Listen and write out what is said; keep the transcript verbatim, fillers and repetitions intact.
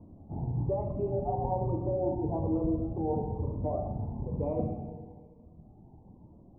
Back here up all the way down, we have another storage compartment, okay?